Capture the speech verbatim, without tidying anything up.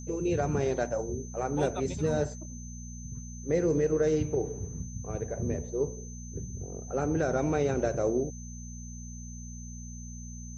ni ramai yang dah tahu. Alhamdulillah oh, bisnes Meru Meru Raya Ipoh uh, dekat Maps tu. Uh, Alhamdulillah ramai yang dah tahu.